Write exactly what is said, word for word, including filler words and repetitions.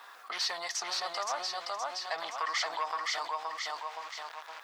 Że się nie chce wymiotować? Emil poruszył głową, ruszył głową, ruszył głową.